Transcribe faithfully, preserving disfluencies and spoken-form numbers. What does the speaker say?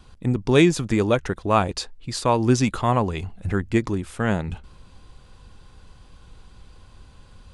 In the blaze of the electric light, he saw Lizzie Connolly and her giggly friend.